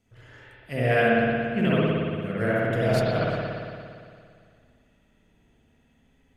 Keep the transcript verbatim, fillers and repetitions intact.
And, you know, you never have to ask about it.